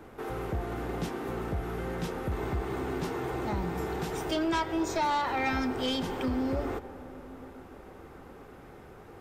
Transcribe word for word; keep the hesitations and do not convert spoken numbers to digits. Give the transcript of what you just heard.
Yan. Steam natin siya around eight to